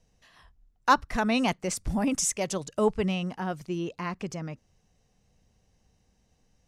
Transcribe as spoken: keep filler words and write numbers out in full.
Upcoming at this point, scheduled opening of the academic